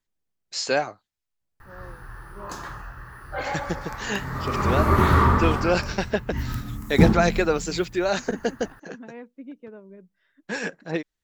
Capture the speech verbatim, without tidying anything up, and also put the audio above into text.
الساعة. شفت بقى؟ شفت بقى؟ هي جت معايا كده بس شفتي بقى؟ هي بتيجي كده بجد. ايوه.